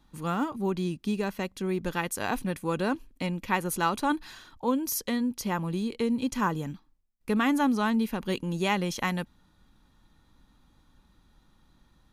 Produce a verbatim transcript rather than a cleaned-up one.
wo die Gigafactory bereits eröffnet wurde, in Kaiserslautern und in Termoli in Italien. Gemeinsam sollen die Fabriken jährlich eine